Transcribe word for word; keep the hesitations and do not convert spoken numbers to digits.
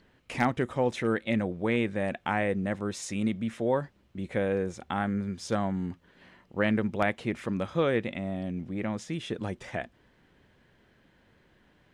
counterculture in a way that I had never seen it before, because I'm some random black kid from the hood and we don't see shit like that.